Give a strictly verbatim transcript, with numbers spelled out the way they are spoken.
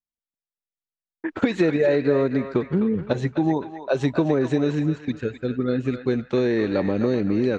Uy, sería irónico. Así como, así como ese, no sé si escuchaste alguna vez el cuento de la mano de Midas.